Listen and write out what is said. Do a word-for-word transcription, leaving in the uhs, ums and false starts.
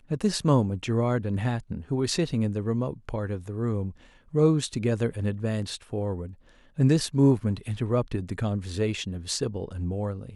At this moment Gerard and Hatton, who were sitting in the remote part of the room, rose together and advanced forward, and this movement interrupted the conversation of Sybil and Morley.